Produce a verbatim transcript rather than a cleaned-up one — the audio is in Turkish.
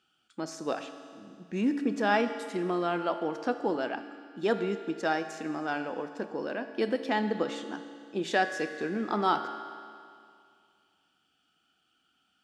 var. Büyük müteahhit firmalarla ortak olarak, ya büyük müteahhit firmalarla ortak olarak ya da kendi başına inşaat sektörünün ana aktörü